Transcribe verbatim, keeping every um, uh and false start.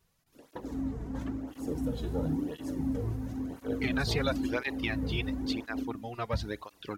Esta ciudad ya hizo un En Asia, la ciudad de Tianjin, en China, formó una base de control